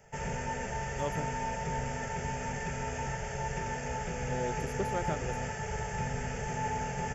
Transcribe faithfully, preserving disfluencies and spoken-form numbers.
اه فاهم. آه، تسكت سمعت عنه بس.